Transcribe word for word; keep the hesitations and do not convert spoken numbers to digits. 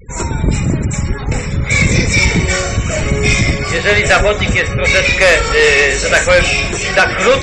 Jeżeli zawodnik jest troszeczkę, że tak powiem, za krótki,